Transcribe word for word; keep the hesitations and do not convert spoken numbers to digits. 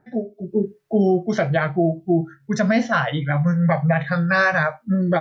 กูกูกูกูกูสัญญากูกูกูจะไม่สายอีกแล้วมึงแบบนัดครั้งหน้านะมึงแบบ